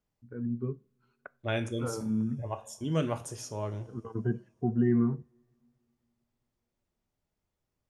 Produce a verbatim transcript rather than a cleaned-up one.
der Liebe. Nein, sonst Ähm, er macht's niemand macht sich Sorgen. Oder irgendwelche Probleme.